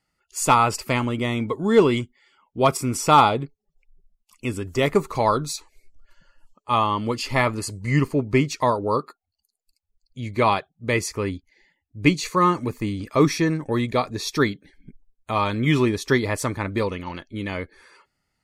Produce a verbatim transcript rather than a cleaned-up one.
sized family game, but really what's inside is a deck of cards, um, which have this beautiful beach artwork. You got basically beachfront with the ocean, or you got the street, uh, and usually the street has some kind of building on it, you know.